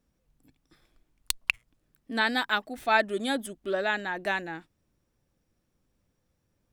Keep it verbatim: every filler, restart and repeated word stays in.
Nana Akufo-Addo nye dukplɔla na Ghana.